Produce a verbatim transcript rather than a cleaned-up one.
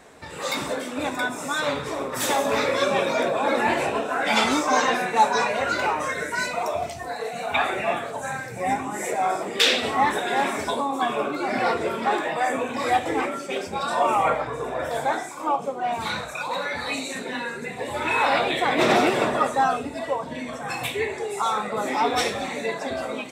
Let's talk around. Anytime you can put it down, you can put it anytime. Um, but I want to give you the attention.